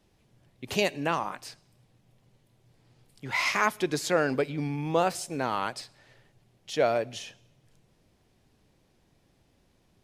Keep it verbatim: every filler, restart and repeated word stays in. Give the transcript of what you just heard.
You can't not. You have to discern, but you must not judge.